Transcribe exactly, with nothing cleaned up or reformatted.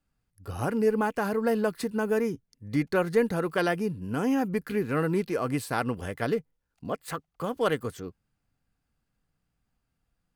घर निर्माताहरूलाई लक्षित नगरी डिटर्जेन्टहरूका लागि नयाँ बिक्री रणनीति अघि सार्नु भएकाले म छक्क परेको छु।